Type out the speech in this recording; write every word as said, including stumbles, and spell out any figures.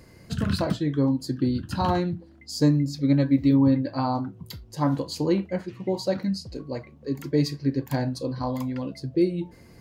This one's actually going to be time, since we're going to be doing um, time.sleep every couple of seconds. Like, it basically depends on how long you want it to be.